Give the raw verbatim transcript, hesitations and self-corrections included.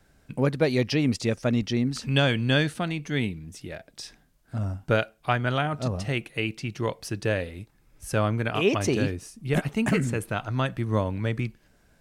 What about your dreams? Do you have funny dreams? No, no funny dreams yet. Uh, but I'm allowed to oh well. take eighty drops a day, so I'm going to up eighty? My dose. Yeah, I think it says that. I might be wrong. Maybe